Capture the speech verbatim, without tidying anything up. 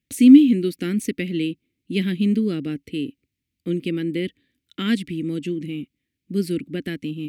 تقسیم ہندوستان سے پہلے یہاں ہندو آباد تھے۔ ان کے مندر آج بھی موجود ہیں۔ بزرگ بتاتے ہیں